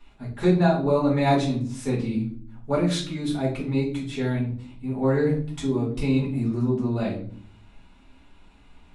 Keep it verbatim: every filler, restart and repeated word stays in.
I could not well imagine, said he, what excuse I could make to Charon in order to obtain a little delay.